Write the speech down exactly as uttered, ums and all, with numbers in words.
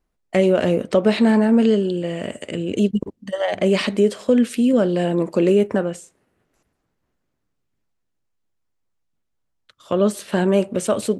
ايوه ايوه. طب احنا هنعمل الايفنت ده اي حد يدخل فيه ولا من كليتنا بس؟ خلاص فهماك، بس اقصد